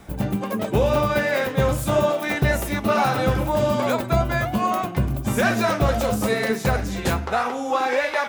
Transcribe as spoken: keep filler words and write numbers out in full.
Boêmio eu sou e nesse bar eu vou. Eu também vou. Seja noite ou seja dia, na rua ele